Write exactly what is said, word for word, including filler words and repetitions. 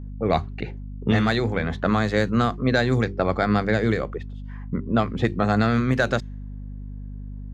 lakki. Mm. En mä juhlinut sitä. Mä olisin, että no mitä juhlittavaa, kun en mä vielä yliopistossa. No sit mä sanoin, no mitä tässä